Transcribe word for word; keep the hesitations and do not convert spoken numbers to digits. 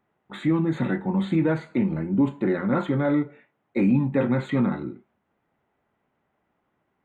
Acciones reconocidas en la industria nacional e internacional.